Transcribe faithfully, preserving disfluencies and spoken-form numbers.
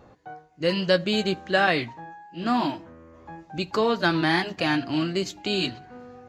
Then the bee replied, "No, because a man can only steal,